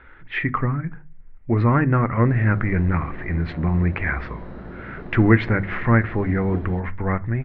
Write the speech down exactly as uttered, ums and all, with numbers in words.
she cried. Was I not unhappy enough in this lonely castle, to which that frightful yellow dwarf brought me?